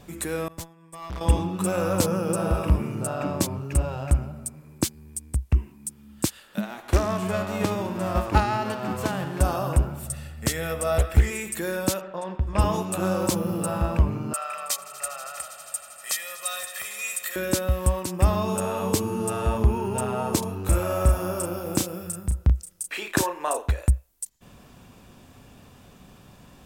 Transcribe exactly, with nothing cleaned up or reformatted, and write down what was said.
Hier bei Pike und Mauke. Hier bei Pike und Mauke. Pike und Mauke.